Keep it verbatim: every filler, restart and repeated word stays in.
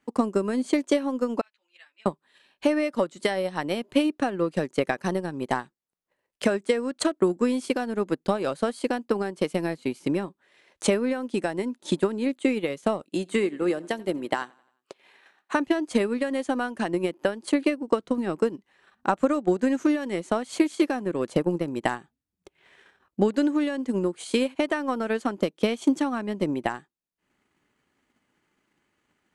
토큰금은 실제 헌금과 동일하며 해외 거주자에 한해 페이팔로 결제가 가능합니다. 결제 후 첫 로그인 시간으로부터 여섯 시간 동안 재생할 수 있으며 재훈련 기간은 기존 일주일에서 이주일로 연장됩니다. 한편 재훈련에서만 가능했던 칠 개 국어 통역은 앞으로 모든 훈련에서 실시간으로 제공됩니다. 모든 훈련 등록 시 해당 언어를 선택해 신청하면 됩니다.